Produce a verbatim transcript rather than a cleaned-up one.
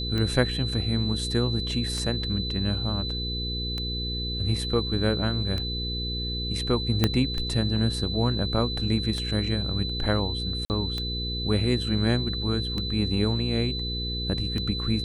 Her affection for him was still the chief sentiment in her heart, and he spoke without anger. He spoke in the deep tenderness of one about to leave his treasure amid perils and foes, where his remembered words would be the only aid that he could bequeath